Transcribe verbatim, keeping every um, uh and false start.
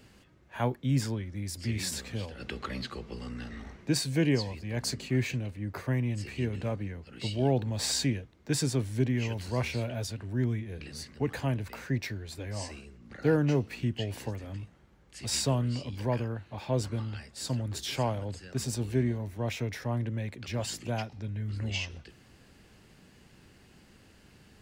How easily these beasts kill. This video of the execution of Ukrainian P O W, the world must see it. This is a video of Russia as it really is, what kind of creatures they are. There are no people for them. A son, a brother, a husband, someone's child. This is a video of Russia trying to make just that the new norm.